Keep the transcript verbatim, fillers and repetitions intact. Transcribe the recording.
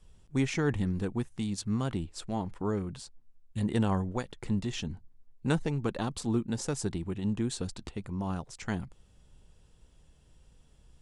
We assured him that with these muddy swamp roads, and in our wet condition, nothing but absolute necessity would induce us to take a mile's tramp.